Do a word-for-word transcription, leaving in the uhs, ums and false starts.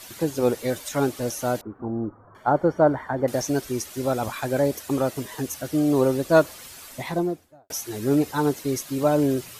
كذبوا إيرتران تساتكم أتصل حاجة دسنة فيستيفال أو حجرية أمرة حنسة ولولتات إحرمت سنة يومي عملت فيستيفال